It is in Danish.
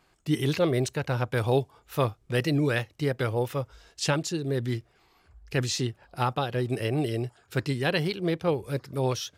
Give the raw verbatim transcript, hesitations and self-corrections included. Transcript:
de ældre mennesker, der har behov for, hvad det nu er, de har behov for, samtidig med, at vi, kan vi sige, arbejder i den anden ende. Fordi jeg er da helt med på, at vores